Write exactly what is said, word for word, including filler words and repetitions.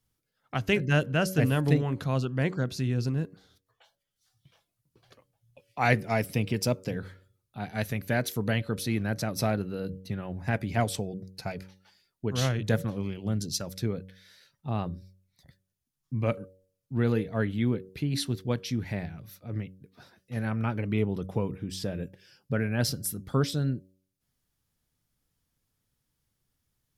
I think that that's the I number think, one cause of bankruptcy, isn't it? I I think it's up there. I, I think that's for bankruptcy, and that's outside of the, you know, happy household type, which right. definitely lends itself to it. Um, but really, are you at peace with what you have? I mean, and I'm not going to be able to quote who said it, but in essence, the person